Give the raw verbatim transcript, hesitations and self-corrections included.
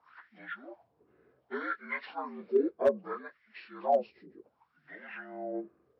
Bonjour. Et notre invité, Abdel, qui est là en studio. Bonjour.